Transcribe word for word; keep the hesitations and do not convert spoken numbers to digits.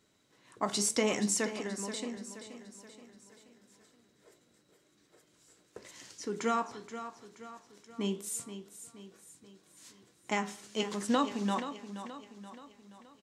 or to stay in circular motion. So drop needs F equals zero point zero.